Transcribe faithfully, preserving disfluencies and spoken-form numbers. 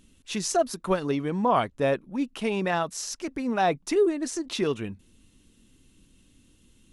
She subsequently remarked that we came out skipping like two innocent children.